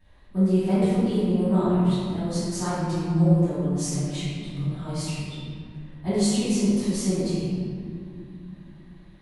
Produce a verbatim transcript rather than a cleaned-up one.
When the eventful evening arrived, there was excitement even more than one establishment upon the High Street, and the streets in its vicinity.